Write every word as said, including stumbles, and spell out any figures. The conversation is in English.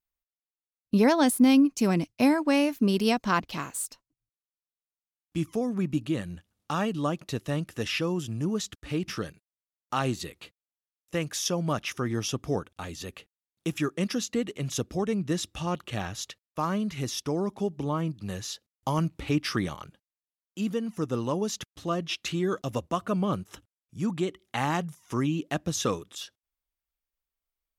You're listening to an Airwave Media Podcast. Before we begin, I'd like to thank the show's newest patron, Isaac. Thanks so much for your support, Isaac. If you're interested in supporting this podcast, find Historical Blindness on Patreon. Even for the lowest pledge tier of a buck a month, you get ad-free episodes.